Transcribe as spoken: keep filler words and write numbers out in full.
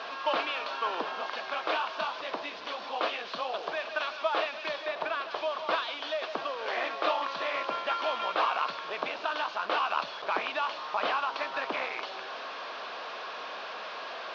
Un comienzo. No se fracasa si existe un comienzo. Ser transparente te transporta ileso. Entonces, ya acomodadas, empiezan las andadas. Caídas, falladas entre qué.